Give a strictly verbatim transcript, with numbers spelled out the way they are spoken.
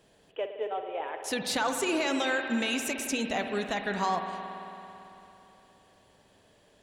gets in on the act. So Chelsea Handler, May sixteenth at Ruth Eckerd Hall.